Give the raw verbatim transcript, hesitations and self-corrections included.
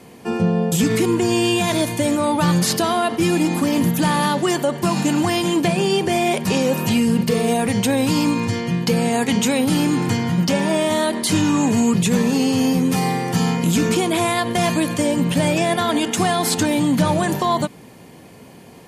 You can be anything, a rock star, beauty queen, fly with a broken wing, baby. If you dare to dream, dare to dream, dare to dream. You can have everything, playing on your twelve string, going for the